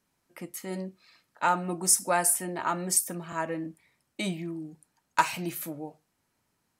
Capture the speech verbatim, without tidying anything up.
كتن أم جسقاسن أم مستمهارن إيو أحلفوه